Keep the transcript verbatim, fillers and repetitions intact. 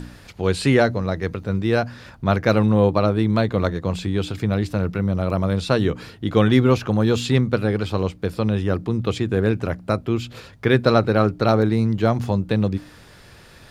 Poesía, con la que pretendía marcar un nuevo paradigma y con la que consiguió ser finalista en el premio Anagrama de Ensayo, y con libros como Yo siempre regreso a los pezones y al punto siete del Tractatus, Creta Lateral Traveling, Joan Fontaine.